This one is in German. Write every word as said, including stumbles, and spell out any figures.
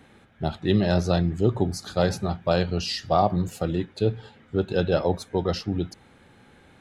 Nachdem er seinen Wirkungskreis nach Bayerisch Schwaben verlegte, wird er der Augsburger Schule